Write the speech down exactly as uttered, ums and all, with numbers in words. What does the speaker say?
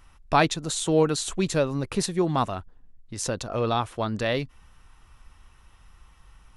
"Bite of the sword is sweeter than the kiss of your mother," he said to Olaf one day.